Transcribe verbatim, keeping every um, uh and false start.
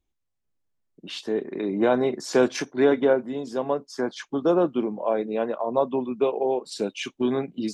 İşte e, yani Selçuklu'ya geldiğin zaman Selçuklu'da da durum aynı. Yani Anadolu'da o Selçuklu'nun